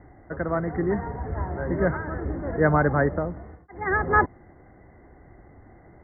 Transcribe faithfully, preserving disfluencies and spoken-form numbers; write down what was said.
करवाने के लिए। ठीक है, ये हमारे भाई साहब।